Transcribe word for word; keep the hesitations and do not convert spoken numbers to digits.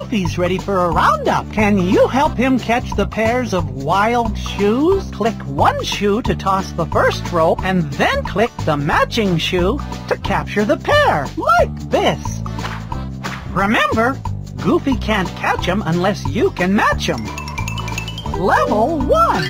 He's ready for a roundup. Can you help him catch the pairs of wild shoes? Click one shoe to toss the first rope, and then click the matching shoe to capture the pair, like this. Remember, Goofy can't catch him unless you can match him. Level one.